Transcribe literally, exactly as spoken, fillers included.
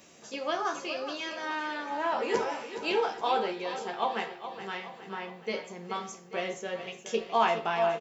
you won't not speak with me one lah !walao! you know you know all the years right all my my my dad's and mum's present and cake all I buy one